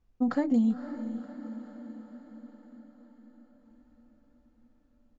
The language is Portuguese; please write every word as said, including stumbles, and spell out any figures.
Nunca li.